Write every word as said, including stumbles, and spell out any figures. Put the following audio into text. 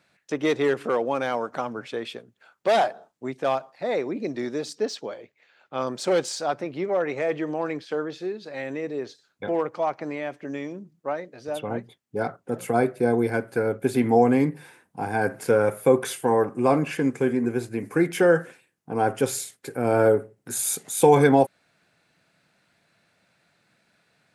to get here for a one-hour conversation. But we thought, hey, we can do this this way. Um, so it's, I think you've already had your morning services, and it is yeah. four o'clock in the afternoon, right? Is that that's right? right? Yeah, that's right. Yeah, we had a busy morning. I had uh, folks for lunch, including the visiting preacher, and I've just uh, saw him off